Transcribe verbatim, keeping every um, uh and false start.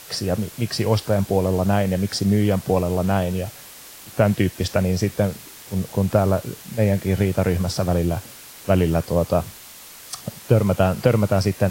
ja miksi ostajan puolella näin ja miksi myyjän puolella näin ja tämän tyyppistä, niin sitten kun, kun täällä meidänkin riitaryhmässä välillä, välillä tuota, törmätään, törmätään sitten